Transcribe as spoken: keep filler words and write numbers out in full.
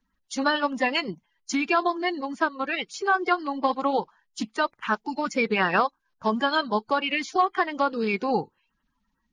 주말농장은 즐겨 먹는 농산물을 친환경 농법으로 직접 가꾸고 재배하여 건강한 먹거리를 수확하는 것 외에도